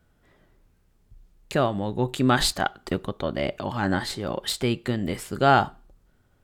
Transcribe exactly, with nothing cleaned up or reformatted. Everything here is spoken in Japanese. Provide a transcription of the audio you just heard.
今日も動きましたということでお話をしていくんですが、